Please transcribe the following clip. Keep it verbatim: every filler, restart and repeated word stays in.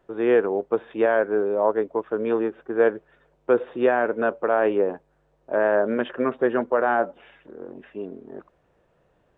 fazer, ou passear, alguém com a família, se quiser passear na praia, uh, mas que não estejam parados, enfim,